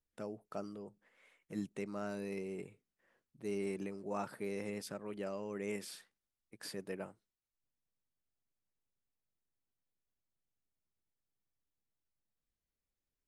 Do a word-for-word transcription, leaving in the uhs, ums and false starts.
está buscando el tema de, de lenguajes, desarrolladores, etcétera.